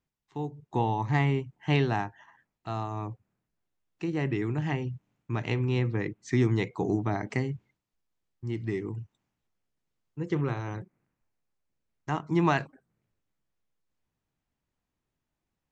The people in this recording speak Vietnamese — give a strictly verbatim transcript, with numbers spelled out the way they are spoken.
vocal hay hay là ờ, cái giai điệu nó hay, mà em nghe về sử dụng nhạc cụ và cái nhịp điệu, nói chung là đó. Nhưng mà